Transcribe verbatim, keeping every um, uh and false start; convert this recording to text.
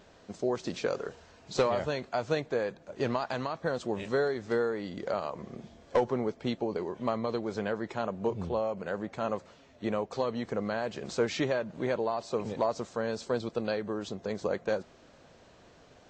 enforced each other. So yeah. I think I think that in my and my parents were very very um, open with people. They were my mother was in every kind of book mm-hmm. club and every kind of you know club you can imagine. So she had we had lots of yeah. lots of friends, friends with the neighbors and things like that.